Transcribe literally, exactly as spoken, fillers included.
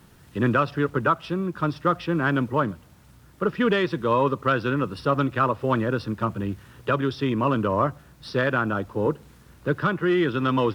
in industrial production, construction, and employment. But a few days ago, the president of the Southern California Edison Company, W C Mullendore, said, and I quote, "The country is in the most